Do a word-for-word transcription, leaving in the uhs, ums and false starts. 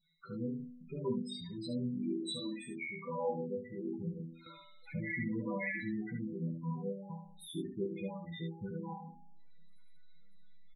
可能跟我以前相比效率确实高，但是可能还是没有时间更多的把握好，所以说这样一些困扰。